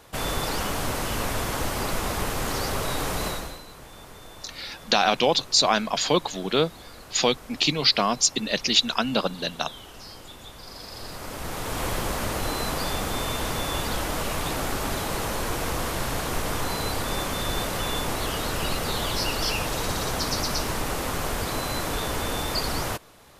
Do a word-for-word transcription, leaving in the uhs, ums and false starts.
Da er dort zu einem Erfolg wurde, folgten Kinostarts in etlichen anderen Ländern.